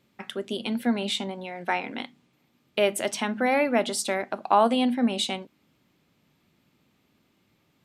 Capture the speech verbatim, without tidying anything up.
with the information in your environment. It's a temporary register of all the information